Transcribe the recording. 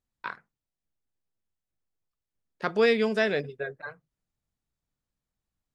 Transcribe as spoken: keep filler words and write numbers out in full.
啊，它不会用在人体身上。